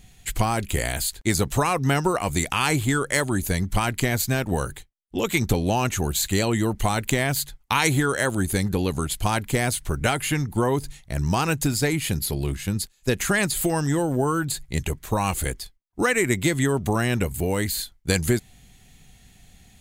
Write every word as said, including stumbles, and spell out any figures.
Podcast is a proud member of the I Hear Everything Podcast Network. Looking to launch or scale your podcast? I Hear Everything delivers podcast production, growth, and monetization solutions that transform your words into profit. Ready to give your brand a voice? Then visit